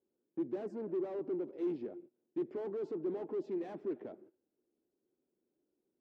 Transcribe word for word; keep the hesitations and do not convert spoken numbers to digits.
the dazzling development of Asia, the progress of democracy in Africa,